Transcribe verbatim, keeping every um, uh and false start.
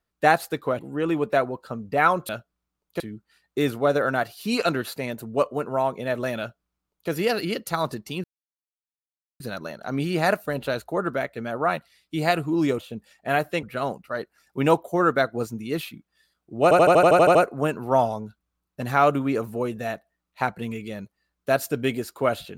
That's the question. Really what that will come down to, to is whether or not he understands what went wrong in Atlanta, because he had, he had talented teams in Atlanta. I mean, he had a franchise quarterback in Matt Ryan. He had Julio and I think Jones, right? We know quarterback wasn't the issue. What, what, what, what, what went wrong, and how do we avoid that happening again? That's the biggest question.